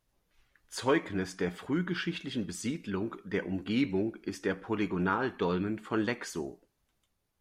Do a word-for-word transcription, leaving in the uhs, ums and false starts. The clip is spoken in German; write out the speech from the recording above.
Zeugnis der frühgeschichtlichen Besiedlung der Umgebung ist der Polygonaldolmen von Lexow.